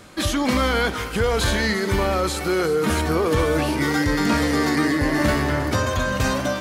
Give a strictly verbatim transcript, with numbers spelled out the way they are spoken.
Κι όσοι είμαστε φτωχοί